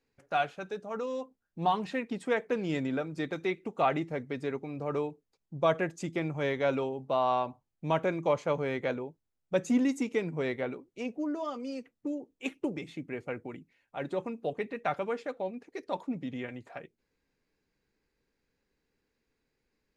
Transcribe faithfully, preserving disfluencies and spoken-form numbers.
তার সাথে ধরো মাংসের কিছু একটা নিয়ে নিলাম যেটাতে একটু কারি থাকবে, যেরকম ধরো বাটার চিকেন হয়ে গেল বা মাটন কষা হয়ে গেল বা চিলি চিকেন হয়ে গেল। এগুলো আমি একটু একটু বেশি প্রেফার করি। আর যখন পকেটে টাকা পয়সা কম থাকে তখন বিরিয়ানি খাই।